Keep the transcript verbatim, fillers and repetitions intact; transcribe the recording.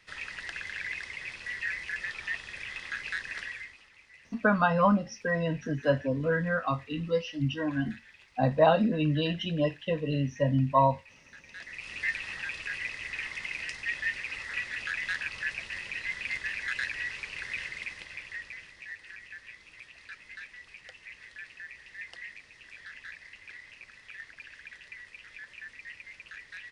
From my own experiences as a learner of English and German, I value engaging activities that involve